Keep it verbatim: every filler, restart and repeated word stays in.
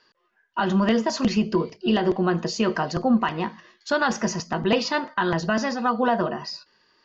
Els models de sol·licitud i la documentació que els acompanya són els que s'estableixen en les bases reguladores.